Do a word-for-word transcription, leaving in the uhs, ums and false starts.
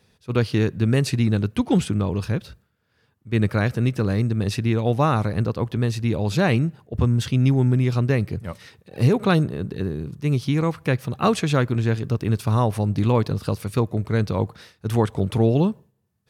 Zodat je de mensen die je naar de toekomst toe nodig hebt binnenkrijgt. En niet alleen de mensen die er al waren. En dat ook de mensen die er al zijn op een misschien nieuwe manier gaan denken. Ja. Heel klein uh, dingetje hierover. Kijk, van oudsher zou je kunnen zeggen dat in het verhaal van Deloitte, en dat geldt voor veel concurrenten ook, het woord controle.